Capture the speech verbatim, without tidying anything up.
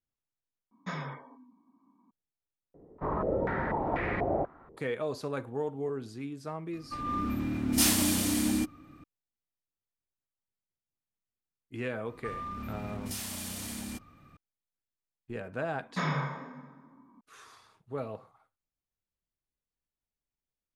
Okay, oh, so like World War Z zombies? Yeah, okay. Um, yeah, that. Well,